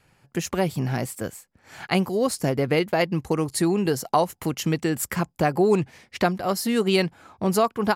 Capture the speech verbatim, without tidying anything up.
Besprechen heißt es. Ein Großteil der weltweiten Produktion des Aufputschmittels Captagon stammt aus Syrien und sorgt unter